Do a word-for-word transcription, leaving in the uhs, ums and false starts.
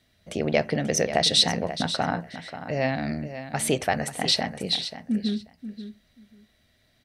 ugye a különböző társaságoknak a, a szétválasztását is. Uh-huh. Uh-huh.